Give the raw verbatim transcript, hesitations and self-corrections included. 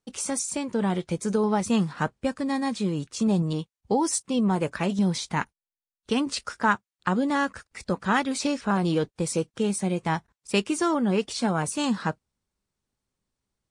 テキサスセントラル鉄道はせんはっぴゃくななじゅういちねんにオースティンまで開業した。建築家、アブナー・クックとカール・シェーファーによって設計された石造の駅舎はせんはっぴゃく